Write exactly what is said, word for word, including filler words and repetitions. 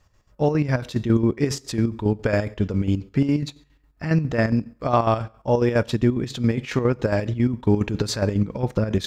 all you have to do is to go back to the main page, and then uh, all you have to do is to make sure that you go to the setting of the